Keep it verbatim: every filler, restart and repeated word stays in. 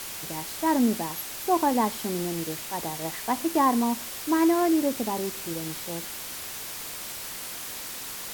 در می‌بست. زغال در شومینه می‌ریخت و در رخوت گرما ملالی رو که بر او چیره می‌شد